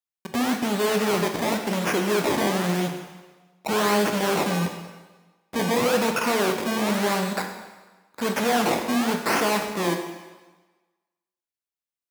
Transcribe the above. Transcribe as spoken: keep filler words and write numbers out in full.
Please be worthy of the confidence that you have shown me. Her eyes moistened. The variable color turning white. Her dress heaved softly.